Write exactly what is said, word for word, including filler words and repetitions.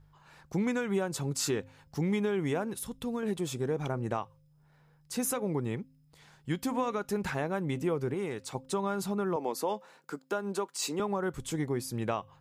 국민을 위한 정치, 국민을 위한 소통을 해주시기를 바랍니다. 칠사공구 님, 유튜브와 같은 다양한 미디어들이 적정한 선을 넘어서 극단적 진영화를 부추기고 있습니다.